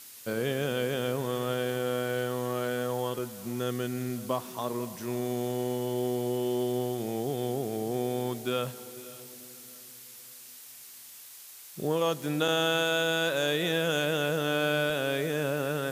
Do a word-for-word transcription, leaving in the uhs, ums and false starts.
وردنا من بحر جوده وردنا